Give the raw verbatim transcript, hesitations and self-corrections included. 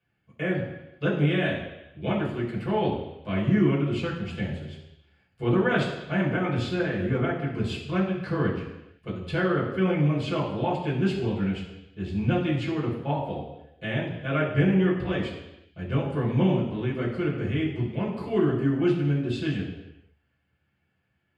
And let me add, wonderfully controlled by you under the circumstances. For the rest, I am bound to say you have acted with splendid courage, for the terror of feeling oneself lost in this wilderness is nothing short of awful, and had I been in your place, I don't for a moment believe I could have behaved with one quarter of your wisdom and decision.